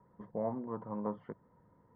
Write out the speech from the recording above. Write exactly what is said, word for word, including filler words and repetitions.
Warmed with hunger stricken.